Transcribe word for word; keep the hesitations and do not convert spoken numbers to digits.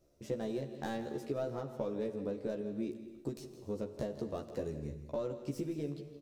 Mission आई है। And उसके बाद हाँ फॉल गाइज मोबाइल के बारे में भी कुछ हो सकता है तो बात करेंगे, और किसी भी गेम की